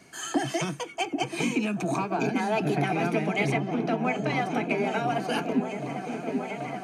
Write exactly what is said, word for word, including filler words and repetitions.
Y lo empujaba. Y nada, quitabas, te ponías en punto muerto y hasta que llegabas a...